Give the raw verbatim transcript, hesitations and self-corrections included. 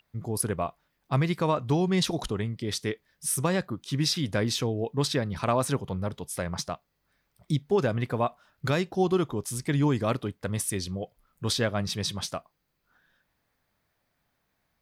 こうすればアメリカは同盟諸国と連携して素早く厳しい代償をロシアに払わせることになると伝えました。一方でアメリカは外交努力を続ける用意があるといったメッセージもロシア側に示しました。